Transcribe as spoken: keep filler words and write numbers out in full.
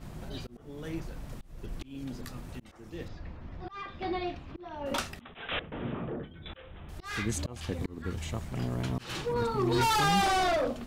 That is a laser that beams up into the disc. That's gonna explode. So this does take a little bit of shuffling around. Whoa! Whoa!